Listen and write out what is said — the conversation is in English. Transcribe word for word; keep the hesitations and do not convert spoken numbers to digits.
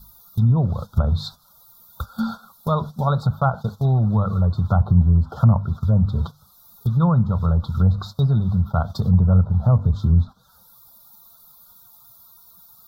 in your workplace? Well, while it's a fact that all work-related back injuries cannot be prevented, ignoring job-related risks is a leading factor in developing health issues